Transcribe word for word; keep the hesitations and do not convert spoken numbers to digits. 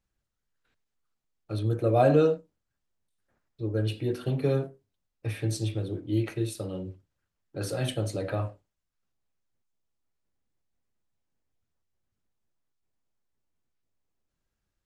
Also mittlerweile, so wenn ich Bier trinke, ich finde es nicht mehr so eklig, sondern es ist eigentlich ganz lecker.